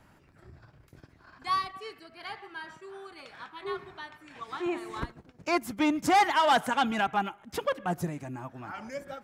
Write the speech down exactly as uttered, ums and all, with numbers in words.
It's been ten hours.